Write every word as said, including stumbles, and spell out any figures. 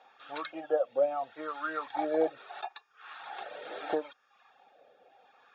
We'll get that brown here real good.